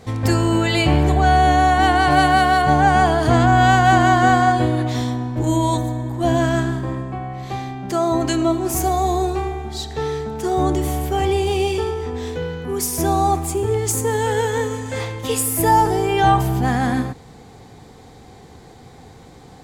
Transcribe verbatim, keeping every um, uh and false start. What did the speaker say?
tous les droits. Pourquoi tant de mensonges, tant de folie? Où sont-ils ceux qui sauraient enfin